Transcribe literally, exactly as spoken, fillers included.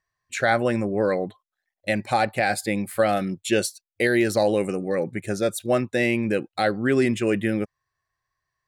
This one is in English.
traveling the world and podcasting from just areas all over the world, because that's one thing that I really enjoy doing.